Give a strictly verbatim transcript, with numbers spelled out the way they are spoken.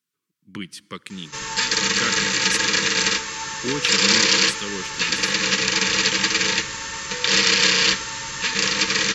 быть по книге. Как это быстрее? Очень много из того, что